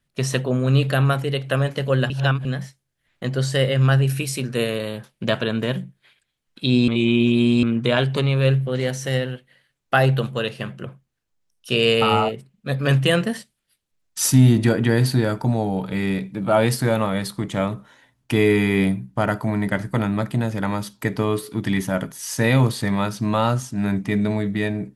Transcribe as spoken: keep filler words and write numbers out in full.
que se comunican más directamente con las máquinas, entonces es más difícil de, de aprender. Y de alto nivel podría ser Python, por ejemplo, Ah, que, ¿me, me entiendes? sí, yo, yo he estudiado como, eh, había estudiado, no había escuchado que para comunicarse con las máquinas era más que todo utilizar C o C++, no entiendo muy bien